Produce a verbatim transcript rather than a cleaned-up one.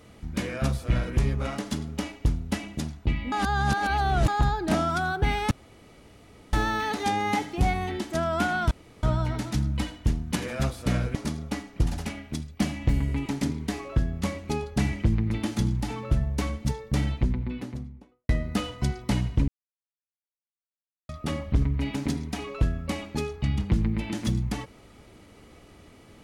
Me das arriba. No, no me arrepiento. Me das arriba.